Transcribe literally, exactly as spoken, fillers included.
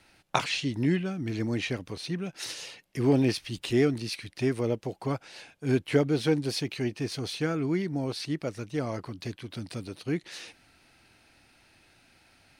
archi nuls, mais les moins chers possibles, et où on expliquait, on discutait, voilà pourquoi euh, tu as besoin de sécurité sociale, oui, moi aussi, patati, on racontait tout un tas de trucs.